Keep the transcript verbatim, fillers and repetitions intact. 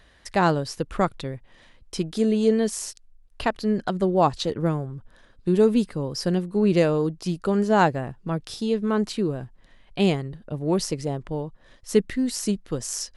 Scalos the proctor, Tigellinus captain of the watch at Rome, Ludovico, son of Guido di Gonzaga, Marquis of Mantua, and, of worse example, Cepeusippus,